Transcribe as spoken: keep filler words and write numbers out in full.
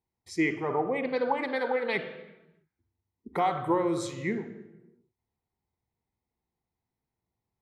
See it grow, but wait a minute, wait a minute, wait a minute. God grows you.